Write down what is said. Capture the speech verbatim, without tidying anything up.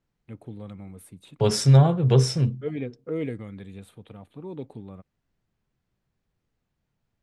kullanamaması için. Basın abi, basın. Öyle öyle göndereceğiz fotoğrafları, o da kullanamaz.